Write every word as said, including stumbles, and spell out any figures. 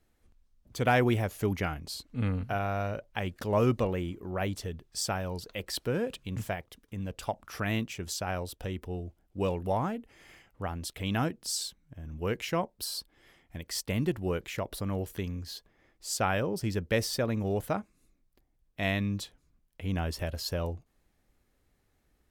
Today we have Phil Jones, mm. uh, a globally rated sales expert, in fact, in the top tranche of salespeople worldwide, runs keynotes and workshops and extended workshops on all things sales. He's a best-selling author and he knows how to sell